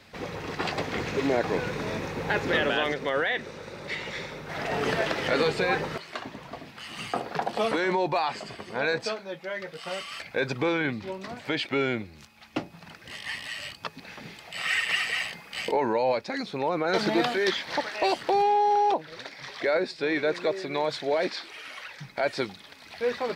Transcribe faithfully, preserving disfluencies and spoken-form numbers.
Good mackerel. That's about as long as my red. As I said, boom or bust. And it's, it's boom. Fish boom. Alright, take some line, mate. That's a good fish. Go, Steve. That's got some nice weight. That's a